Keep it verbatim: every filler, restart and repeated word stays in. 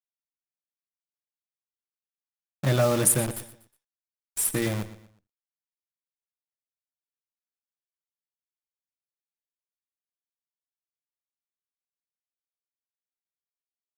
El adolescente. Sí.